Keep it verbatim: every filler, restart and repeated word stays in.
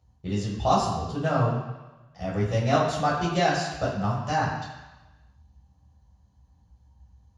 It is impossible to know. Everything else might be guessed, but not that.